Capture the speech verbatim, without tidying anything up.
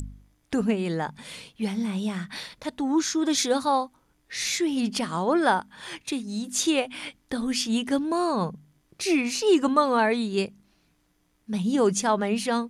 对了，原来呀，他读书的时候睡着了，这一切都是一个梦，只是一个梦而已。没有敲门声，